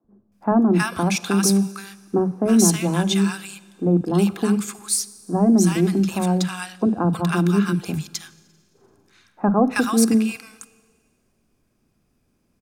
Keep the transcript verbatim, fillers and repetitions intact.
Hermann Straßvogel, Marcel Nadjari, Leigh Blankfuß, Salmen Leventhal und Abraham Levite. Herausgegeben